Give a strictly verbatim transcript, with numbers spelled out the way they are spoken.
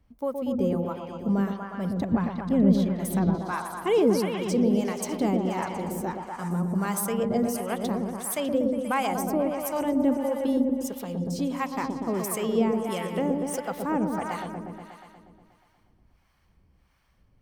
Kofofi da yawa kuma ban taɓa yin rashin nasara ba. Har yanzu mutumin yana ta dariya abinsa, amma kuma sai ya ɗan tsorata, sai dai baya so sauran dabbobi su fahimci haka, kawai sai ya yarda suka fara faɗa.